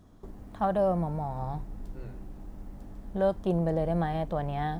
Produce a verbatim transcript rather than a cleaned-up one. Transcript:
เท่าเดิมหมอหมอเลิกกินไปเลยได้ไหมตัวเนี้ย